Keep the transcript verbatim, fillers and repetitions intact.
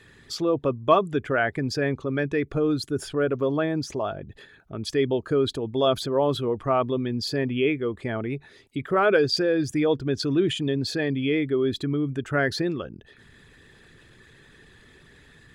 slope above the track in San Clemente posed the threat of a landslide. Unstable coastal bluffs are also a problem in San Diego County. Icrata says the ultimate solution in San Diego is to move the tracks inland.